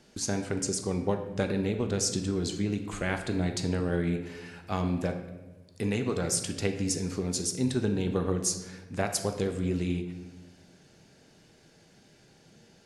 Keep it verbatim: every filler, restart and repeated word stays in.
San Francisco, and what that enabled us to do is really craft an itinerary um, that enabled us to take these influences into the neighborhoods. That's what they're really